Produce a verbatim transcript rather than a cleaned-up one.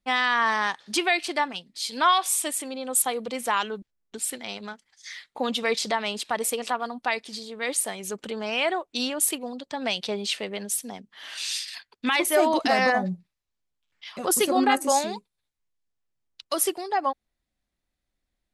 Ah, Divertidamente. Nossa, esse menino saiu brisado do cinema com Divertidamente. Parecia que ele tava num parque de diversões. O primeiro e o segundo também, que a gente foi ver no cinema. O Mas eu. segundo é é, bom? Eu- o o segundo eu segundo é não bom. assisti. O segundo é bom.